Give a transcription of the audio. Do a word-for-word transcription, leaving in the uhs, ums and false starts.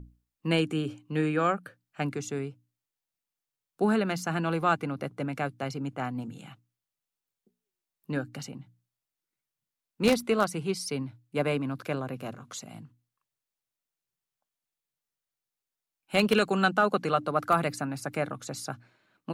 Neiti New York, hän kysyi. Puhelimessa hän oli vaatinut, ettemme käyttäisi mitään nimiä. Nyökkäsin. Mies tilasi hissin ja vei minut kellarikerrokseen. Henkilökunnan taukotilat ovat kahdeksannessa kerroksessa,